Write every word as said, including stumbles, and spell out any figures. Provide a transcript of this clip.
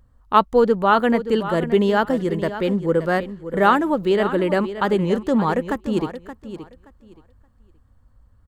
அப்போது வாகனத்தில் கர்ப்பிணியாக இருந்த பெண் ஒருவர் இராணுவ வீரர்களிடம் அதை நிறுத்துமாறு கத்தியிருக்கிறார்.